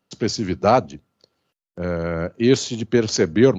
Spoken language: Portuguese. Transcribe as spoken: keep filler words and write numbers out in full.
expressividade, é, esse de perceber